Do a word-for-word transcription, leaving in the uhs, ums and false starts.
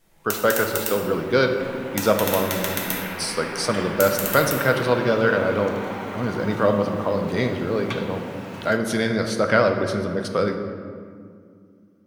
perspectives are still really good. He's up among like some of the best defensive catches altogether, and I don't, I don't think there's any problem with him calling games, really. I don't, I haven't seen anything that stuck out. Everybody seems a mixed bag.